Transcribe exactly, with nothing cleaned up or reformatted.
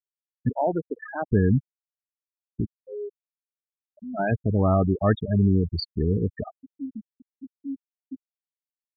And all this had happened because Ananias had allowed the arch enemy of the Spirit of God